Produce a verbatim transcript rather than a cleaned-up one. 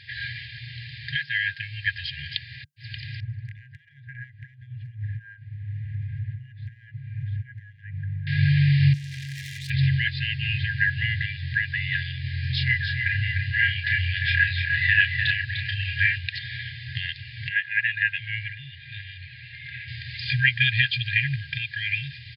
Right there, right there. We'll get this one. Since the right side walls are removed, I'm afraid the uh, smoke's going to move around too much. That's right. Yeah, yeah, it runs a little bit. But I, I didn't have it move at all. Three good hits with a hammer, popped right off.